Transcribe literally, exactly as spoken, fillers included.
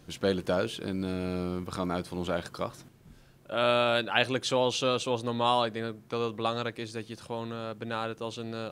We spelen thuis en uh, we gaan uit van onze eigen kracht. Uh, eigenlijk zoals, uh, zoals normaal. Ik denk dat, dat het belangrijk is dat je het gewoon uh, benadert als een, uh,